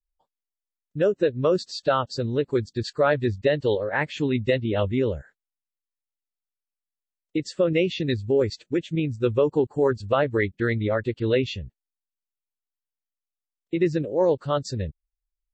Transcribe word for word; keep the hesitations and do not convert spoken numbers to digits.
Note that most stops and liquids described as dental are actually denti-alveolar. Its phonation is voiced, which means the vocal cords vibrate during the articulation. It is an oral consonant.